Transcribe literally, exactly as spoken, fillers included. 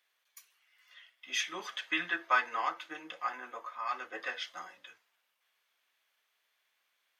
Die Schlucht bildet bei Nordwind eine lokale Wetterscheide.